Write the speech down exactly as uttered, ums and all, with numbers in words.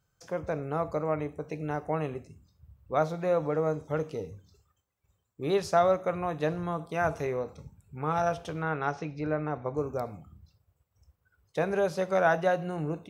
કરતા ન કરવાની પ્રતિજ્ઞા કોણે લીધી? વાસુદેવ બળવંત ફડકે. વીર સાવરકરનો જન્મ ક્યાં થયો હતો? મહારાષ્ટ્રના નાસિક જિલ્લાના ભગુર ગામમાં. ચંદ્રશેખર આઝાદનું મૃત્યુ